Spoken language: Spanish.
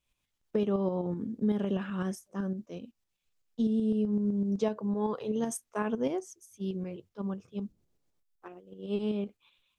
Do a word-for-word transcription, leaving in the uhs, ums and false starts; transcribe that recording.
pero me relaja bastante. Y mm, ya como en las tardes, sí me tomo el tiempo para leer